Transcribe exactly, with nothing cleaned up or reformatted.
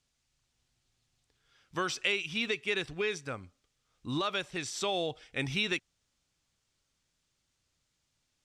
Verse eight, he that getteth wisdom loveth his soul, and he that